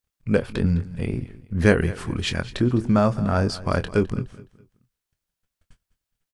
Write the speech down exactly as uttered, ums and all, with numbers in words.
left in a very foolish attitude with mouth and eyes wide open.